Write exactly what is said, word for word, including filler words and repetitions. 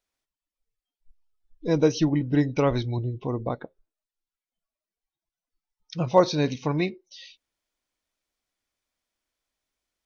and that he will bring Travis Moon in for a backup. Unfortunately for me,